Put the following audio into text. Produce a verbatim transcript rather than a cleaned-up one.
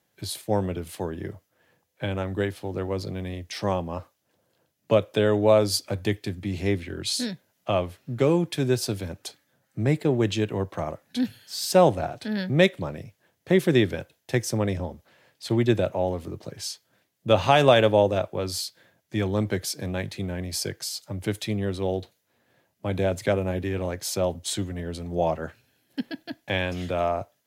is formative for you. And I'm grateful there wasn't any trauma, but there was addictive behaviors mm. of go to this event, make a widget or product, mm. sell that, mm. make money, pay for the event, take some money home. So we did that all over the place. The highlight of all that was the Olympics in nineteen ninety-six. I'm fifteen years old. My dad's got an idea to like sell souvenirs and water. and uh,